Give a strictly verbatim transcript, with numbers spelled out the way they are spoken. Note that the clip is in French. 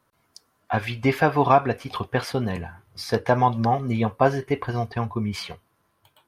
Avis défavorable à titre personnel, cet amendement n'ayant pas été présenté en commission.